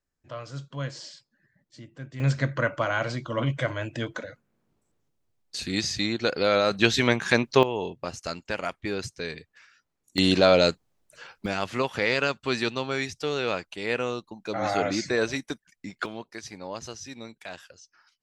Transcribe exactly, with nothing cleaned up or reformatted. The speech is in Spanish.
Entonces, pues, sí te tienes que preparar psicológicamente, yo creo. Sí, sí, la, la verdad, yo sí me engento bastante rápido, este, y la verdad, me da flojera, pues yo no me he visto de vaquero, con Ah, sí. camisolita y así, te- y como que si no vas así, no encajas.